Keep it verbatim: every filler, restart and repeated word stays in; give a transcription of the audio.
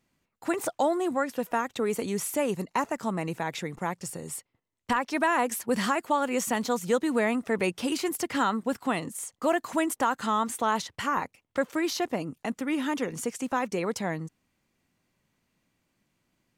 Quince only works with factories that use safe and ethical manufacturing practices. Pack your bags with high-quality essentials you'll be wearing for vacations to come with Quince. Go to quince.com slash pack for free shipping and three sixty-five day returns.